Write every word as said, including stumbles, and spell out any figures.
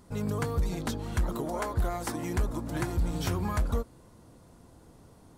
You know each, I could walk out so you know go play me. Show my go.